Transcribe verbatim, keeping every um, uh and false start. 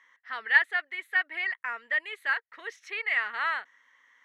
हमरा सब दिस सँ भेल आमदनी सँ खुश छी ने अहाँ?